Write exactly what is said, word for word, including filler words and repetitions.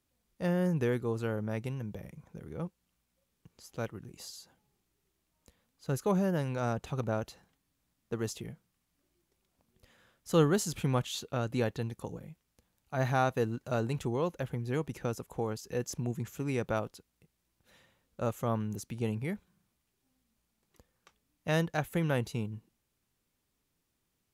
And there goes our Megan and Bang. There we go. Slide release. So let's go ahead and uh, talk about the wrist here. So the wrist is pretty much uh, the identical way. I have a, a link to world at frame zero because, of course, it's moving freely about uh, from this beginning here. And at frame nineteen,